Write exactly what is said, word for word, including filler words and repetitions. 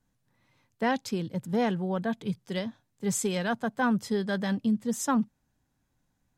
Därtill ett välvårdat yttre, dresserat att antyda den intressanta